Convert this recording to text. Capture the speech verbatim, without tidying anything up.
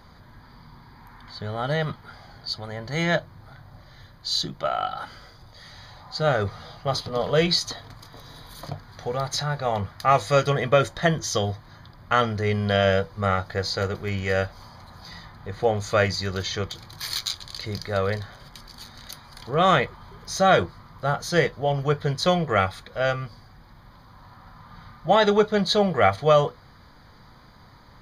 See all that in? Some on the end here. Super. So, last but not least, put our tag on. I've uh, done it in both pencil and in uh, marker, so that we, uh, if one fades, the other should keep going. Right, so that's it. One whip and tongue graft. Um, why the whip and tongue graft? Well,